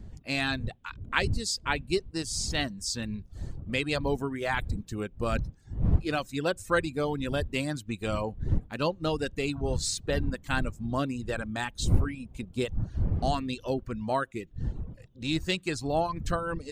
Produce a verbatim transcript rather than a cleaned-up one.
And I just, I get this sense, and maybe I'm overreacting to it, but, you know, if you let Freddie go and you let Dansby go, I don't know that they will spend the kind of money that a Max Fried could get on the open market. Do you think is long-term,